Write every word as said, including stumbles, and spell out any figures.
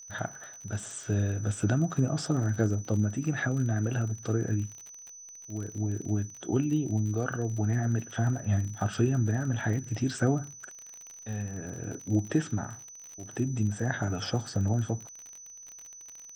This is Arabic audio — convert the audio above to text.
حق. بس بس ده ممكن يأثر على كذا، طب ما تيجي نحاول نعملها بالطريقة دي، و... و... وتقول لي ونجرب ونعمل، فاهمة؟ يعني حرفيا بنعمل حاجات كتير سوا. آه وبتسمع وبتدي مساحة للشخص ان هو يفكر.